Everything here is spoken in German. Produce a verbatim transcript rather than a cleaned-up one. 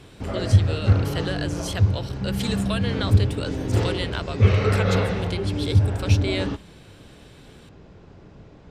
positive Fälle. Also ich habe auch äh, viele Freundinnen auf der Tour, also Freundinnen, aber gute Bekanntschaften, mit denen ich mich echt gut verstehe.